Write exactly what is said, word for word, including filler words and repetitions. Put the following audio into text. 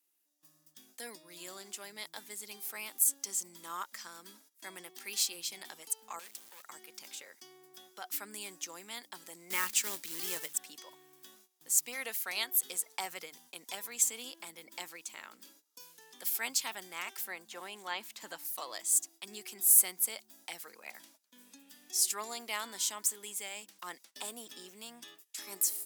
The real enjoyment of visiting France does not come from an appreciation of its art or architecture, but from the enjoyment of the natural beauty of its people. The spirit of France is evident in every city and in every town. The French have a knack for enjoying life to the fullest, and you can sense it everywhere. Strolling down the Champs-Élysées on any evening transforms